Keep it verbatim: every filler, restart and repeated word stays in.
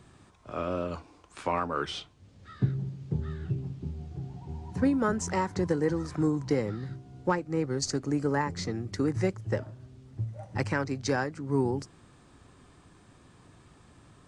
Uh, farmers. Three months after the Littles moved in, white neighbors took legal action to evict them. A county judge ruled